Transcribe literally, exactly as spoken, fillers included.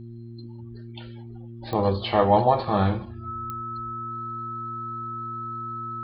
So let's try one more time.